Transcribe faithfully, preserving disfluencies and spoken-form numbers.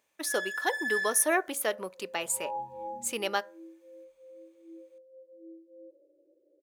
ছবিখন দুবছৰৰ পিছত মুক্তি পাইছে। চিনেমা